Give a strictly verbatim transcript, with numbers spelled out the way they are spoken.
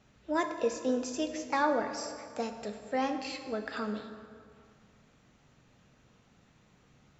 What is in six hours that the French were coming?